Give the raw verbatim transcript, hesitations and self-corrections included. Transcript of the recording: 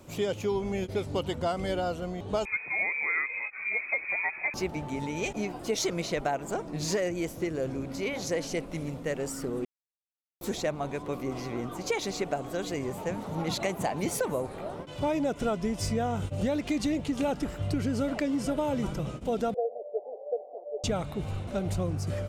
przyjaciółmi, się spotykamy razem i bardzo Wigilii i cieszymy się bardzo, że jest tyle ludzi, że się tym interesuje. Cóż ja mogę powiedzieć więcej? Cieszę się bardzo, że jestem mieszkańcami Suwałk. Fajna tradycja. Wielkie dzięki dla tych, którzy zorganizowali to. Podoba mi się występ dzieciaków tańczących.